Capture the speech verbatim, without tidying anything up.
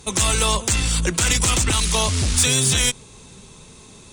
El perico es blanco, sí, sí.